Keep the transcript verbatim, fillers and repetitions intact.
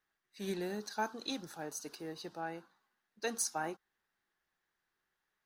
Viele traten ebenfalls der Kirche bei und ein Zweig